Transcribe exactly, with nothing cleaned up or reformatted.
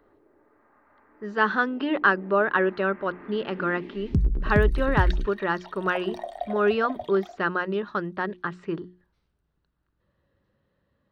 জাহাংগীৰ আকবৰ আৰু তেওঁৰ পত্নী এগৰাকী ভাৰতীয় ৰাজপুত ৰাজকুমাৰী মৰিয়ম উজ জামানীৰ সন্তান আছিল।